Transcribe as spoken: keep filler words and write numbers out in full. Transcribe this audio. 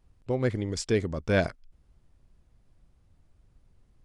Don't make any mistake about that.